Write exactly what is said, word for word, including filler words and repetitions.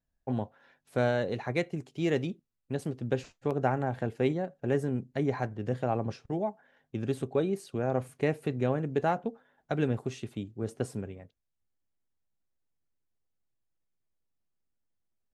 فالحاجات الكتيرة دي الناس ما تبقاش واخدة عنها خلفية، فلازم أي حد داخل على مشروع يدرسه كويس ويعرف كافة جوانب بتاعته قبل ما يخش فيه ويستثمر يعني.